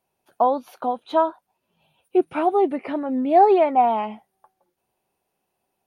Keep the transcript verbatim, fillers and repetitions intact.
old sculptor, he'd probably become a millionaire.